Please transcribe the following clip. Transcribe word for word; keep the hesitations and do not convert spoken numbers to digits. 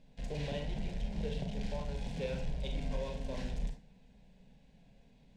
Und mein Lieblingstyp, der steht hier vorne, ist der A D Power von